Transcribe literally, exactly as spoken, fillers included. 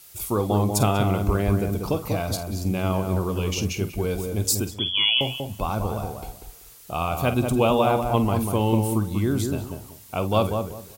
for a long time, and a brand that the Cluckcast is now in a relationship with, and it's the Bible app. Uh, I've had the Dwell app on my phone for years now. I love it.